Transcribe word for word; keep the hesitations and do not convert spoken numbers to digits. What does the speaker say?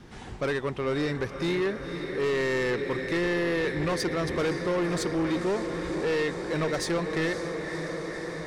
para que Contraloría investigue eh, por qué no se transparentó y no se publicó eh, en ocasión que